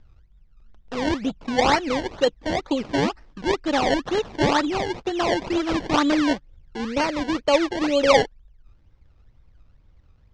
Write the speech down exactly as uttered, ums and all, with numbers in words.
ओ दिखवा ने चक्कर खोसा जो कराओ के सारियां इस्तेमाल करने शामिल ने इन्ना नहीं टाउट नहीं हो रहा।